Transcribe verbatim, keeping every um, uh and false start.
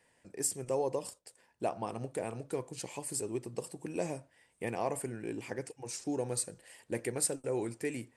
اسم دواء ضغط، لا، ما انا ممكن انا ممكن ما اكونش حافظ ادويه الضغط كلها، يعني اعرف ال- الحاجات المشهوره مثلا. لكن مثلا لو قلت لي